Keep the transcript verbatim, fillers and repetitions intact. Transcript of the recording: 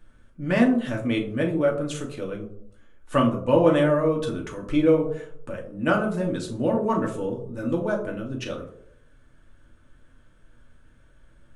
Men have made many weapons for killing, from the bow and arrow to the torpedo, but none of them is more wonderful than the weapon of the jelly.